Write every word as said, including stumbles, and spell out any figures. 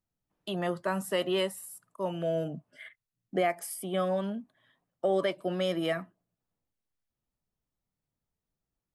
y me gustan series como de acción o de comedia.